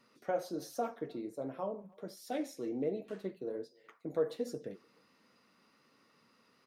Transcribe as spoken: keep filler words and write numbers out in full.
presses Socrates on how precisely many particulars can participate